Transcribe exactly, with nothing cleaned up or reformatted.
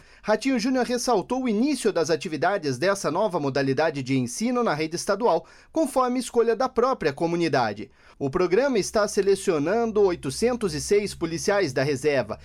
Ratinho Júnior ressaltou o início das atividades dessa nova modalidade de ensino na rede estadual, conforme escolha da própria comunidade. O programa está selecionando oitocentos e seis policiais da reserva